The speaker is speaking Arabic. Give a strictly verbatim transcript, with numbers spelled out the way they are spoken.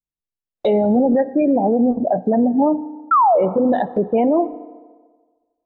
آه، منى زكي اللي عجبني في افلامها آه، فيلم افريكانو.